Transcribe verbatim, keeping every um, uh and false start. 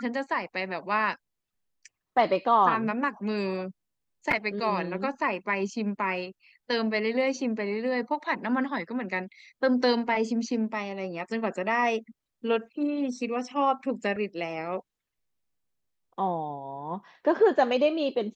ฉันจะใส่ไปแบบว่าใส่ไปก่อนตามน้ำหนักมือใส่ไปอืก่อนแล้วก็ใส่มไปชิมไปเติมไปเรื่อยๆชิมไปเรื่อยๆพวกผัดน้ำมันหอยก็เหมือนกันเติมเติมไปชิมชิมไปอะไรอย่างเงี้ยจนกว่าจะได้รสที่คิดว่าชอบถูกจริตแล้วอ๋อก็คือจะไม่ได้มีเป็น